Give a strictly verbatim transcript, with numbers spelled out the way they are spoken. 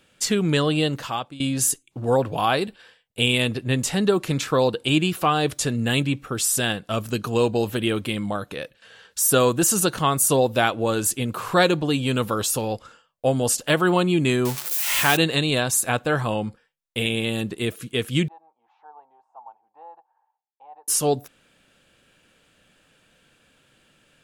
two million copies worldwide, and Nintendo controlled eighty-five to ninety percent of the global video game market. So this is a console that was incredibly universal. Almost everyone you knew had an N E S at their home, and if if you didn't, you surely knew someone who did, and it sold